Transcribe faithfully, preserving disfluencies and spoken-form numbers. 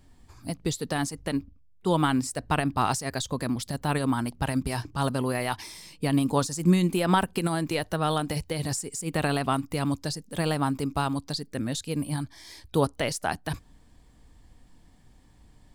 Että pystytään sitten tuomaan sitä parempaa asiakaskokemusta ja tarjoamaan niitä parempia palveluja ja, ja niin kuin on se sitten myynti ja markkinointi, että tavallaan te, tehdä siitä relevanttia, mutta sitten relevantimpaa, mutta sitten myöskin ihan tuotteista, että